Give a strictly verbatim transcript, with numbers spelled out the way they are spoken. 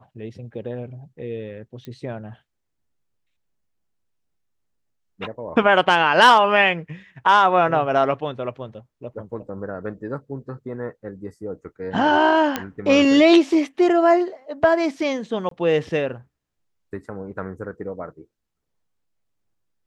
Ley sin querer, eh, posiciona. Mira para abajo. Pero tan alado, men. Ah, bueno, no, mira, los puntos, los puntos. Los, los puntos. puntos, mira, veintidós puntos tiene el dieciocho, que es ¡Ah! el último. El Leicester va, va a descenso, no puede ser. Sí, chamo, y también se retiró Barty.